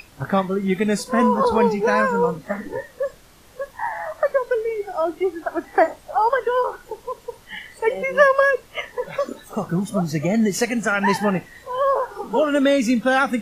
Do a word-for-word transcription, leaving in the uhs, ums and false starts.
I can't believe you're going to spend oh, the twenty thousand wow. on Frank. I can't believe it. Oh, Jesus, that was best. Oh, my God. Thank you so much. I've got goosebumps again. The second time this morning. Oh. What an amazing pair. I think